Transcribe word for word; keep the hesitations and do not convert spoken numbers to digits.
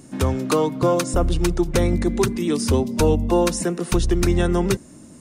Don't go, go, sabes muito bem que por ti eu sou popô. Sempre foste minha, não me